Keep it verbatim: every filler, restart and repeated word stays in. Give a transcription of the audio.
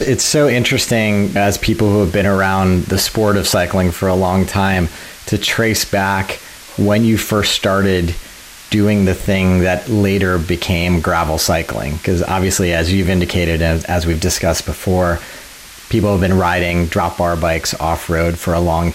It's so interesting, as people who have been around the sport of cycling for a long time, to trace back when you first started doing the thing that later became gravel cycling. Because obviously, as you've indicated, and as we've discussed before, people have been riding drop bar bikes off-road for a long